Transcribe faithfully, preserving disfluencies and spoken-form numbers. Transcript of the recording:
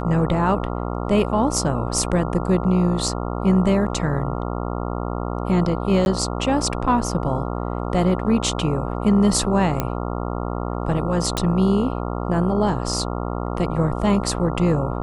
No doubt, they also spread the good news in their turn. And it is just possible that it reached you in this way, but it was to me, nonetheless, that your thanks were due.